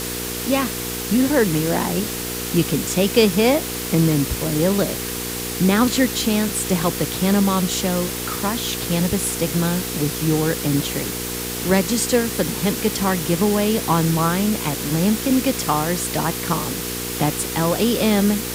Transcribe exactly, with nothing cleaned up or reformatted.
Yeah, you heard me right. You can take a hit and then play a lick. Now's your chance to help the Cannamom Show crush cannabis stigma with your entry. Register for the Hemp Guitar giveaway online at lamkin guitars dot com. That's L A M